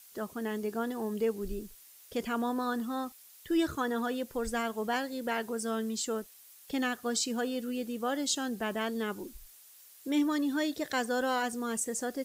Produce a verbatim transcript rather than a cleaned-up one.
داخوانندگان عمده بودیم که تمام آنها توی خانه‌های پرزرق و برقی برگزار می‌شد که نقاشی‌های روی دیوارشان بدل نبود. مهمانی‌هایی که غذا را از مؤسسات